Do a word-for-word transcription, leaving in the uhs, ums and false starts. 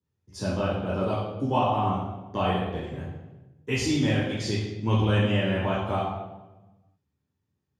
Itseään tai, tai tuota, kuva-alan taidepelinä. Esimerkiksi mulla tulee mieleen vaikka